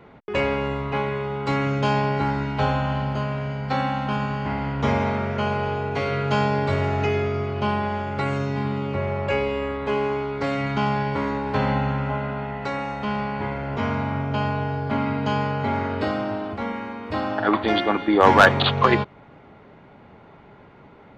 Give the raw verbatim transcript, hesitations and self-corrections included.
Everything's gonna be alright.